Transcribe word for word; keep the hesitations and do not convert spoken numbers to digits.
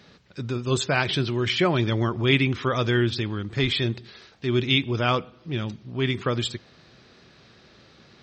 the, those factions were showing. They weren't waiting for others. They were impatient. They would eat without, you know, waiting for others to